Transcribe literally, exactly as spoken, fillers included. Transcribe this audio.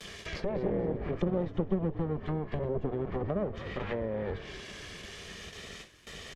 Sí, sí, todo esto, todo, todo, todo tiene mucho que ver con los valores, porque